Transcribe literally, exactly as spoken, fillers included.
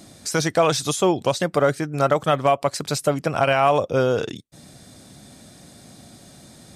Jste říkal, že to jsou vlastně projekty na rok, na dva, pak se představí ten areál.